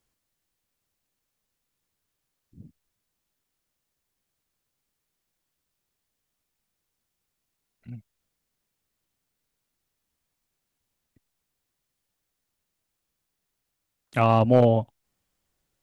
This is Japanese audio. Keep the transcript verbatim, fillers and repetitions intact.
うん。ああ、も